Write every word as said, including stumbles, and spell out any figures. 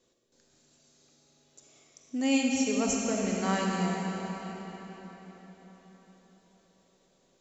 нэнси воспоминания